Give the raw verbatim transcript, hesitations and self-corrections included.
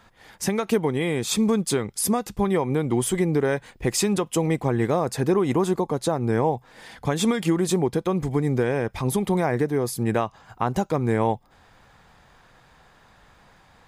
생각해보니 신분증, 스마트폰이 없는 노숙인들의 백신 접종 및 관리가 제대로 이루어질 것 같지 않네요. 관심을 기울이지 못했던 부분인데 방송 통해 알게 되었습니다. 안타깝네요.